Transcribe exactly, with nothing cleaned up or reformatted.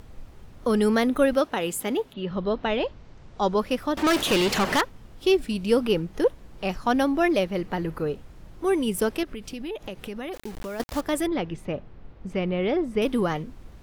অনুমান কৰিব পাৰিছানে কি হ'ব পাৰে? অৱশেষত মই খেলি থকা সেই ভিডিঅ' গেমটোত এশ নম্বৰ লেভেল পালোগৈ। মোৰ নিজকে পৃথিৱীৰ একেবাৰে ওপৰত থকা যেন লাগিছে। General Z one.